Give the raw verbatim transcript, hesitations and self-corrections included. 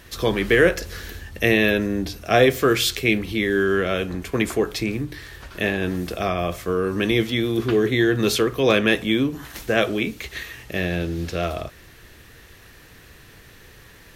Call me Barrett, and I first came here uh, in twenty fourteen, and uh, for many of you who are here in the circle, I met you that week, and uh,